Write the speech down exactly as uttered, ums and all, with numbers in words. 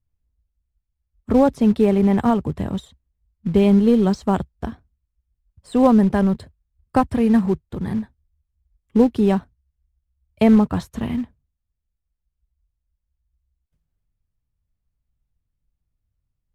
Ruotsinkielinen alkuteos Den lilla svarta. Suomentanut Katriina Huttunen. Lukija Emma Castrén.